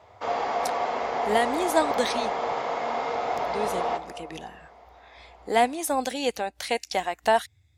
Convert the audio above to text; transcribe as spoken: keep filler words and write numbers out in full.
La misandrie. Deuxième mot de vocabulaire. La misandrie est un trait de caractère